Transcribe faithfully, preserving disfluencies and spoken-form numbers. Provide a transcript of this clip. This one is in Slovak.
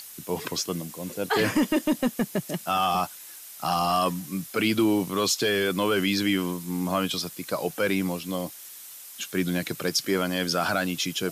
po poslednom koncerte. A, a prídu proste nové výzvy, hlavne čo sa týka opery, možno už prídu nejaké predspievanie v zahraničí, čo je